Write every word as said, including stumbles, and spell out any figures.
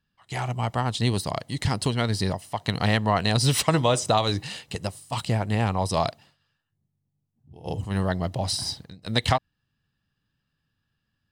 Get out of my branch. And he was like, you can't talk to me about this. He's like, fucking, I am right now. So in front of my staff, I was get the fuck out now. And I was like, whoa, I'm going to ring my boss. And the cut.